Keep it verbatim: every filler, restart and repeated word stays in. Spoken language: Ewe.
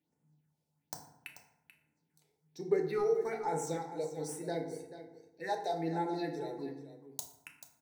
Tugbedzewo ƒe azã le xɔ sia gbe, eya ta mina míadzra ɖo.